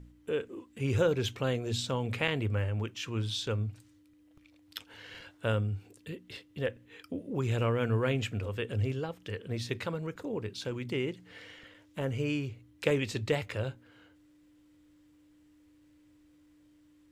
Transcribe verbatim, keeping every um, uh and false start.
uh, he heard us playing this song Candyman, which was, um, um, you know, we had our own arrangement of it, and he loved it. And he said, come and record it. So we did. And he gave it to Decca,